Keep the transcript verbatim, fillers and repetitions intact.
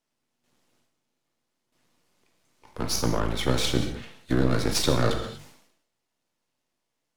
Once the mind is rested, you realize it still has